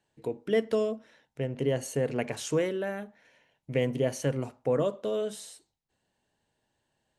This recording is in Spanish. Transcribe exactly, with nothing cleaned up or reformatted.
completo, vendría a ser la cazuela, vendría a ser los porotos